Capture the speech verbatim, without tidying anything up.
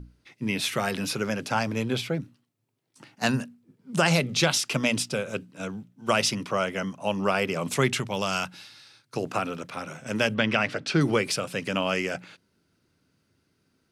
in the Australian sort of entertainment industry. And they had just commenced a, a, a racing program on radio, on three R R R, called Punter to Punter. And they'd been going for two weeks, I think, and I uh,